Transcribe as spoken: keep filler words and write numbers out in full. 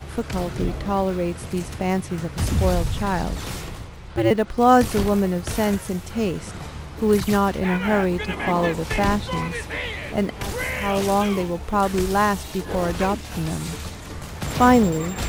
difficulty tolerates these fancies of a spoiled child, but it applauds a woman of sense and taste who is not in a hurry to follow the fashions, and asks how long they will probably last before adopting them. Finally,